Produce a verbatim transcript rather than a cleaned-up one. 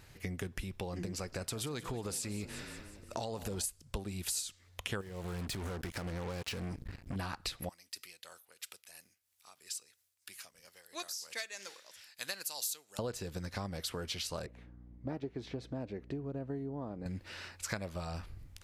and good people and mm-hmm. things like that. So it's really cool to see all of those beliefs carry over into her becoming a witch and not wanting to be a dark witch, but then obviously becoming a very Whoops, dark witch. Try to end the world. And then it's all so relative in the comics where it's just like, magic is just magic. Do whatever you want. And it's kind of, uh,